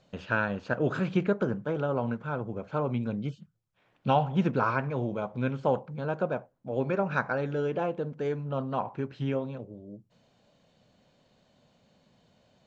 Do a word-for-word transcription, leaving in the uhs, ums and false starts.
ใช่ใช่โอ้แค่คิดก็ตื่นเต้นแล้วลองนึกภาพโอ้โหแบบถ้าเรามีเงินยี่สิบเนาะยี่สิบล้านเนี่ยโอ้โหแบบเงินสดเงี้ยแล้วก็แบบโอ้ยไม่ต้องหักอะไรเลยได้เต็มเต็มนอนเนาะเพียวๆเงี้ยโอ้โห